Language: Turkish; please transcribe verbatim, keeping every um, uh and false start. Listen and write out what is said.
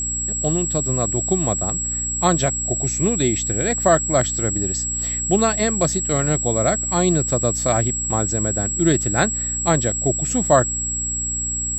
onun tadına dokunmadan ancak kokusunu değiştirerek farklılaştırabiliriz. Buna en basit örnek olarak aynı tada sahip malzemeden üretilen ancak kokusu farklı